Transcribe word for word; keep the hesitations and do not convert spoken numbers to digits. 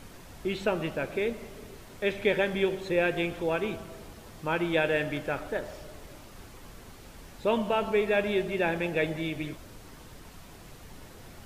izan ditake, eskerren bihurtzea jainkoari, Mariaren bitartez. Zonbat beirari ez dira hemen gaindi bil.